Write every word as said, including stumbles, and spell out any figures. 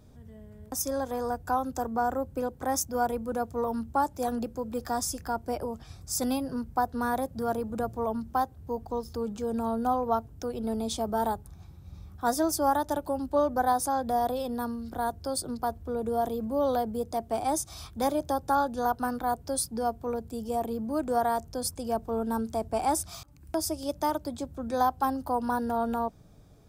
Hasil real count terbaru Pilpres dua ribu dua puluh empat yang dipublikasi K P U Senin empat Maret dua ribu dua puluh empat pukul tujuh nol nol waktu Indonesia Barat. Hasil suara terkumpul berasal dari enam ratus empat puluh dua ribu lebih T P S dari total delapan ratus dua puluh tiga ribu dua ratus tiga puluh enam T P S atau sekitar tujuh puluh delapan koma nol nol persen.